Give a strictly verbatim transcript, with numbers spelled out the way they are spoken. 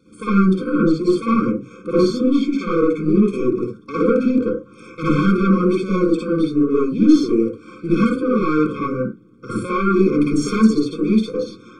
Five times is fine, but as soon as you try to communicate with other people and have them understand the terms in the way you see it, you have to rely upon authority and consensus to reach this.